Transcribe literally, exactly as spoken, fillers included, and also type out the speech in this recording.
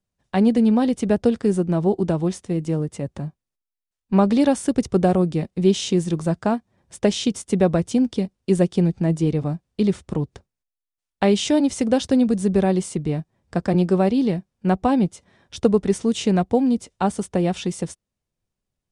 Они донимали тебя только из одного удовольствия делать это. Могли рассыпать по дороге вещи из рюкзака, стащить с тебя ботинки и закинуть на дерево или в пруд. А еще они всегда что-нибудь забирали себе, как они говорили, на память, чтобы при случае напомнить о состоявшейся встрече.